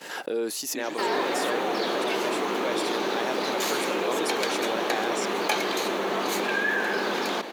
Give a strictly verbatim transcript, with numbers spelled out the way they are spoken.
Euh, si c'est... Now, before I start with the professional question, I have a kind of personal bonus question I want to ask.